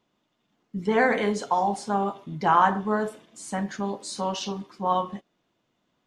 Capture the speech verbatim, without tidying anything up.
There is also Dodworth Central Social Club.